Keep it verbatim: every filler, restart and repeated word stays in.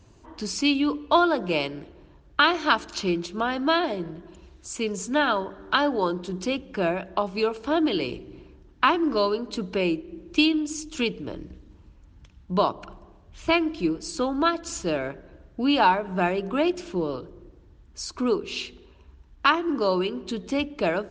to see you all again. I have changed my mind, since now I want to take care of your family. I'm going to pay Tim's treatment. Bob: Thank you so much, sir. We are very grateful. Scrooge: I'm going to take care of